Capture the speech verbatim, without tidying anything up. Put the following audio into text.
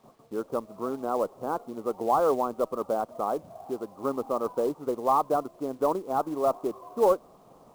Here comes Brune now attacking as Aguirre winds up on her backside. She has a grimace on her face as they lob down to Scandoni. Abby left it short.